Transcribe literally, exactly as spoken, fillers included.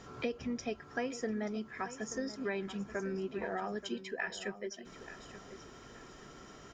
It can take place in many processes ranging from meteorology to astrophysics.